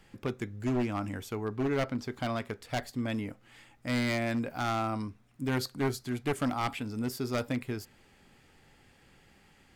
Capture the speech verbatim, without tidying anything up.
put the G U I on here. So we're booted up into kind of like a text menu, and um, there's there's there's different options, and this is, I think, his